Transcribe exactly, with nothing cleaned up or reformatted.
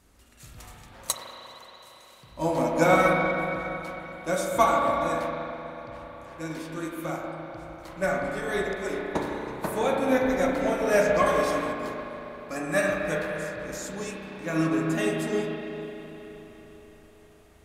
Oh my God, that's fire, man. That is straight fire. Now, get ready to play. Before I do that, I got one last garnish I'm gonna do. Banana peppers. It's sweet, you got a little bit of tang to it.